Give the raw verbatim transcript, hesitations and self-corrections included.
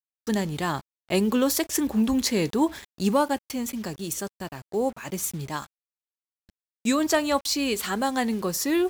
뿐 아니라 앵글로색슨 공동체에도 이와 같은 생각이 있었다라고 말했습니다. 유언장애 없이 사망하는 것을